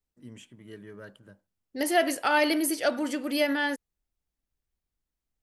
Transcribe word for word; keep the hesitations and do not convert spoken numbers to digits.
iyiymiş gibi geliyor belki de. Mesela biz ailemiz hiç abur cubur yemez.